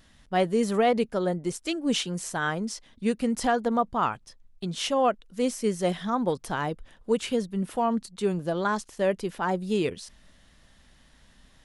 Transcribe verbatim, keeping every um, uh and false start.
By these radical and distinguishing signs, you can tell them apart. In short, this is a humble type which has been formed during the last thirty-five years.